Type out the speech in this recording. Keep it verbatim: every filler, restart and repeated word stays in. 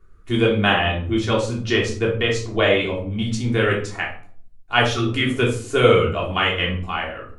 To the man who shall suggest the best way of meeting their attack, I shall give the third of my empire.